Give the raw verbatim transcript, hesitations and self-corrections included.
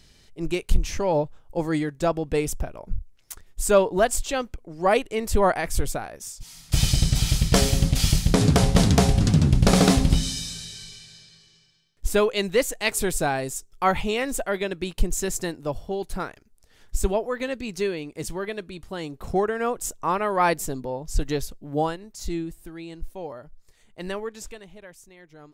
and get control over your double bass pedal. So let's jump right into our exercise. So in this exercise, our hands are going to be consistent the whole time. So what we're going to be doing is we're going to be playing quarter notes on our ride cymbal, so just one, two, three, and four. And then we're just going to hit our snare drum